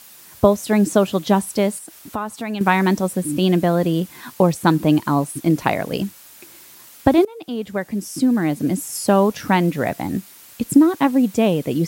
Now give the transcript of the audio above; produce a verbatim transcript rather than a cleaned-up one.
bolstering social justice, fostering environmental sustainability, or something else entirely. But in an age where consumerism is so trend-driven, it's not every day that you